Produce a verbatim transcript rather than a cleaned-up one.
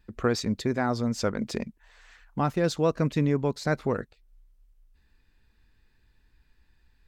Press in two thousand seventeen. Matthias, welcome to New Books Network.